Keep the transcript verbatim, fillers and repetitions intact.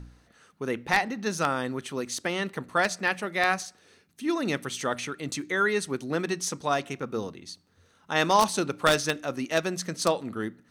with a patented design which will expand compressed natural gas fueling infrastructure into areas with limited supply capabilities. I am also the president of the Evans Consultant Group,